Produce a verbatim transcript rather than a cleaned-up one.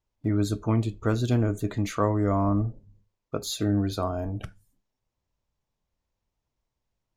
He was appointed president of the Control Yuan, but soon resigned.